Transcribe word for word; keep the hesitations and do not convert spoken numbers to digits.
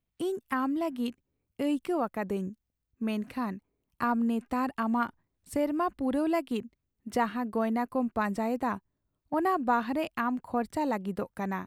ᱤᱧ ᱟᱢ ᱞᱟᱹᱜᱤᱫ ᱟᱹᱭᱠᱟᱹᱣ ᱟᱠᱟᱫᱟᱹᱧ, ᱢᱮᱱᱠᱷᱟᱱ ᱟᱢ ᱱᱮᱛᱟᱨ ᱟᱢᱟᱜ ᱥᱮᱨᱢᱟ ᱯᱩᱨᱟᱹᱣ ᱞᱟᱹᱜᱤᱫ ᱡᱟᱦᱟᱸ ᱜᱚᱭᱱᱟ ᱠᱚᱢ ᱯᱟᱸᱡᱟ ᱮᱫᱟ ᱚᱱᱟ ᱵᱟᱦᱨᱮ ᱟᱢ ᱠᱷᱚᱨᱪᱟ ᱞᱟᱹᱜᱤᱫᱚᱜ ᱠᱟᱱᱟ ᱾